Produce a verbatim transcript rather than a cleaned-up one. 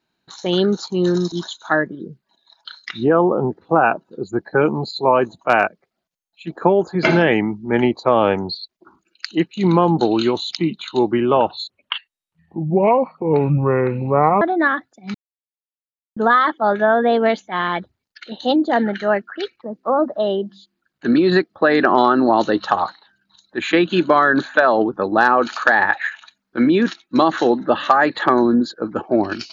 Same tune, beach party. Yell and clap as the curtain slides back. She calls his name many times. If you mumble, your speech will be lost. What phone rang, Ralph? Not often. Laugh although they were sad. The hinge on the door creaked with old age. The music played on while they talked. The shaky barn fell with a loud crash. The mute muffled the high tones of the horn.